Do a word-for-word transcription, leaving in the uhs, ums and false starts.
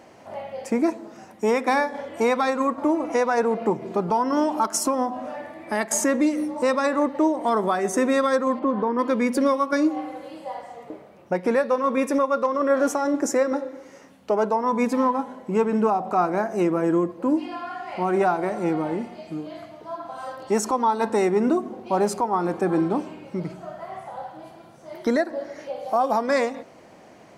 ठीक है, एक है ए by root two, A by root two, तो दोनों अक्षों एक्स से भी ए बाई रूट टू और वाई से भी ए बाई रूट टू, दोनों के बीच में होगा कहीं भाई, क्लियर, दोनों बीच में होगा, दोनों निर्देशांक सेम है तो भाई दोनों बीच में होगा। ये बिंदु आपका आ गया ए बाई रूट टू और ये आ गया ए बाई रूट, इसको मान लेते ए बिंदु और इसको मान लेते बिंदु बी, क्लियर। अब हमें